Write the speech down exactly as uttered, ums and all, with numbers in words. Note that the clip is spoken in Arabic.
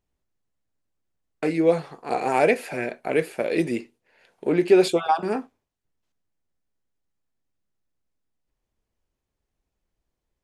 ايوه، ع- عارفها عارفها، ايه دي؟ قولي كده شويه عنها.